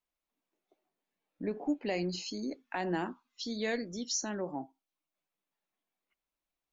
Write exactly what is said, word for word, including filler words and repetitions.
Le couple a une fille, Anna, filleule d'Yves Saint Laurent.